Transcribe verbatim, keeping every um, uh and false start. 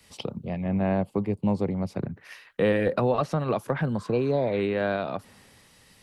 أصلا يعني أنا في وجهة نظري مثلا، آه، هو أصلا الأفراح المصرية هي